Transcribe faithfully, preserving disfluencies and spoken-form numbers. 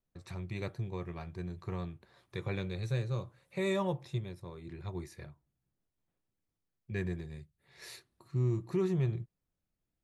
장비 같은 거를 만드는 그런 데 관련된 회사에서 해외 영업팀에서 일을 하고 있어요. 네네네네. 그, 그러시면,